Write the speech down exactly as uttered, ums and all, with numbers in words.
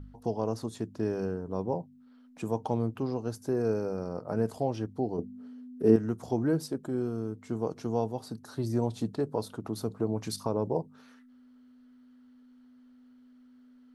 rapport à la société euh, là-bas, tu vas quand même toujours rester euh, un étranger pour eux. Et le problème, c'est que tu vas, tu vas avoir cette crise d'identité parce que tout simplement, tu seras là-bas.